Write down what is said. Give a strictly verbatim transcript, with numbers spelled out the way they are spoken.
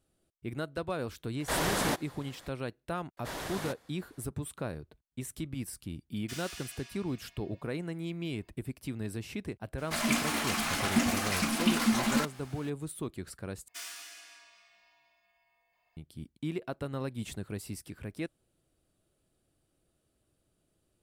Игнат добавил, что есть смысл их уничтожать там, откуда их запускают. Искибицкий и Игнат констатируют, что Украина не имеет эффективной защиты от иранских ракет, которые поражают цели на гораздо более высоких скоростях, или от аналогичных российских ракет,